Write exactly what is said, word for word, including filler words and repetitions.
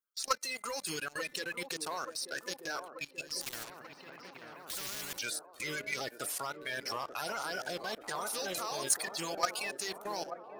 Just let Dave Grohl do it and get a new guitarist. I think that would be easier. Just he would be like the front man drum. I don't. I, I might. Phil Collins could do it. Why can't Dave Grohl?